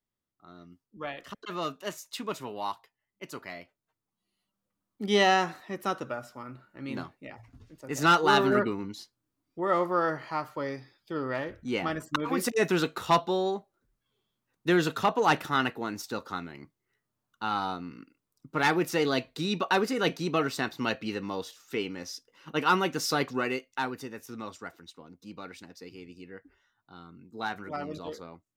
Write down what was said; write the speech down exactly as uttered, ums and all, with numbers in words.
Um, right. Kind of a that's too much of a walk. It's okay. Yeah, it's not the best one. I mean, no. yeah, it's, okay. It's not Lavender we're, Booms. We're over halfway through, right? Yeah. Minus the movie. I would say that there's a couple. There's a couple iconic ones still coming. Um, but I would say like Ghee. I would say like Ghee Butter Snaps might be the most famous. Like on like the Psych Reddit, I would say that's the most referenced one. Ghee Butter Snaps, aka the heater. Um, Lavender, Lavender Booms also.